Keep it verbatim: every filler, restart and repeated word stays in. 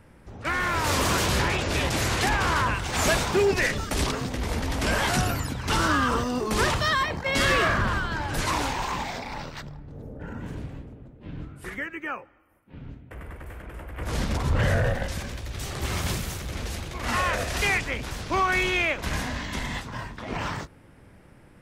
Let's do this! Revive me! You're good to go. Outstanding! Who are you?